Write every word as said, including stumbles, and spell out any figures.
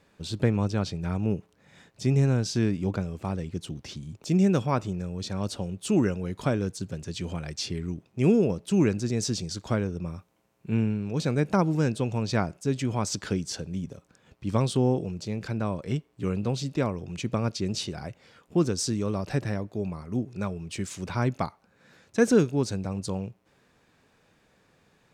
我是被猫叫醒的阿木。今天呢是有感而发的一个主题。今天的话题呢，我想要从助人为快乐之本这句话来切入。你问我助人这件事情是快乐的吗？嗯，我想在大部分的状况下，这句话是可以成立的。比方说我们今天看到诶有人东西掉了，我们去帮他捡起来，或者是有老太太要过马路，那我们去扶他一把。在这个过程当中，